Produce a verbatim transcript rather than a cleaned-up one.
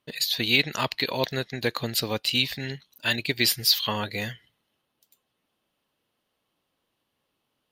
ist für jeden Abgeordneten der Konservativen eine Gewissensfrage.